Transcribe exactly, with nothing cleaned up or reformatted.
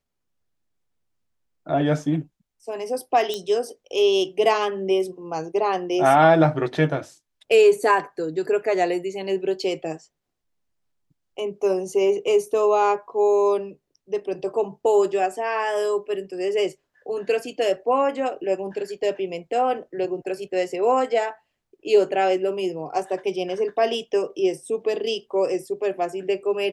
Ah, ya sí. Son esos palillos eh, grandes, más grandes. Ah, las brochetas. Exacto, yo creo que allá les dicen es brochetas. Entonces, esto va con, de pronto con pollo asado, pero entonces es un trocito de pollo, luego un trocito de pimentón, luego un trocito de cebolla y otra vez lo mismo, hasta que llenes el palito y es súper rico, es súper fácil de comer